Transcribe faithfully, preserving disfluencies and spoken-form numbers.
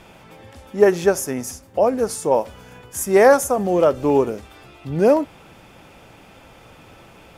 e adjacências. Olha só, se essa moradora não